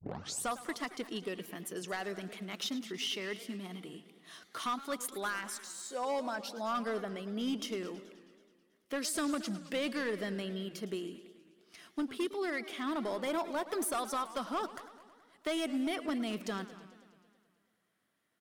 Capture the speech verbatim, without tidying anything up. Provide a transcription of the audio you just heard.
Self-protective ego defenses rather than connection through shared humanity. Conflicts last so much longer than they need to. They're so much bigger than they need to be. When people are accountable, they don't let themselves off the hook. They admit when they've done